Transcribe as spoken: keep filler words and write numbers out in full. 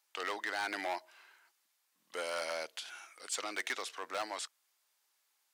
toliau gyvenimo, bet atsiranda kitos problemos.